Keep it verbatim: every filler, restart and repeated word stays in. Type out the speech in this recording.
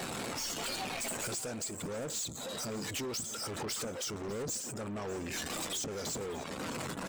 Estan situats al just al costat sud-oest del Meüll, sobre seu.